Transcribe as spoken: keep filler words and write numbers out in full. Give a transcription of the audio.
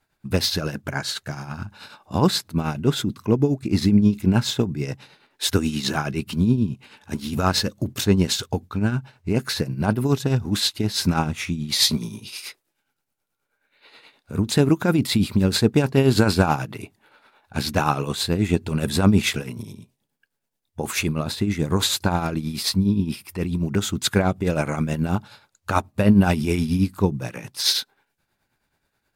Vesele praská, host má dosud klobouk i zimník na sobě, stojí zády k ní a dívá se upřeně z okna, jak se na dvoře hustě snáší sníh. Ruce v rukavicích měl sepjaté za zády a zdálo se, že to ne v zamyšlení. Povšimla si, že roztálý sníh, který mu dosud skrápěl ramena, kape na její koberec.